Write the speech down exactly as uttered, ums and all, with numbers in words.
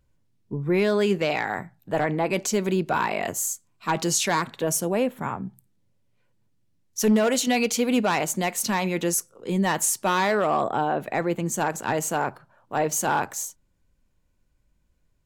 really there that our negativity bias had distracted us away from. So notice your negativity bias next time you're just in that spiral of everything sucks, I suck, life sucks.